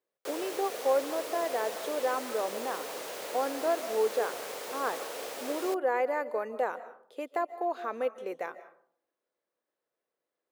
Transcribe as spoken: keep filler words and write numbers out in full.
ᱩᱱᱤ ᱫᱚ ᱠᱚᱨᱱᱚᱛᱟ ᱨᱟᱡᱽᱡᱚ ᱨᱟᱢ ᱨᱚᱢᱱᱟ, ᱚᱱᱫᱷᱚᱨ ᱵᱷᱳᱡᱟ ᱟᱨ ᱢᱩᱨᱩ ᱨᱟᱭᱨᱟ ᱜᱚᱱᱰᱟ ᱠᱷᱮᱛᱟᱵ ᱠᱚ ᱦᱟᱢᱮᱴ ᱞᱮᱫᱟ ᱾